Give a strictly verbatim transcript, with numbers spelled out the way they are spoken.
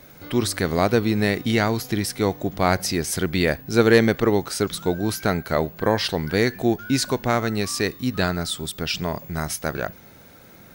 turske vladavine i austrijske okupacije Srbije. Za vreme prvog srpskog ustanka u prošlom veku iskopavanje se i danas uspešno nastavlja.